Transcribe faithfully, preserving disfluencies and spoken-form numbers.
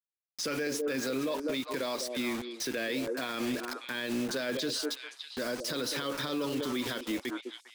So there's there's a lot we could ask you today, um, and uh, just uh, tell us how, how long do we have you?